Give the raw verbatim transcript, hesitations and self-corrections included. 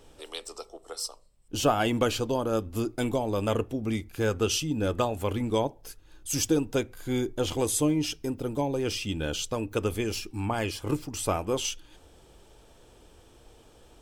emenda da cooperação. Já a embaixadora de Angola na República da China, Dalva Ringote, sustenta que as relações entre Angola e a China estão cada vez mais reforçadas.